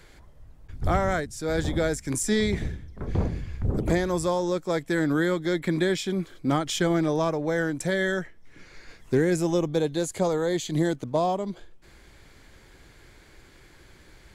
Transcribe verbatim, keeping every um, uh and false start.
All right, so as you guys can see, the panels all look like they're in real good condition, not showing a lot of wear and tear. There is a little bit of discoloration here at the bottom.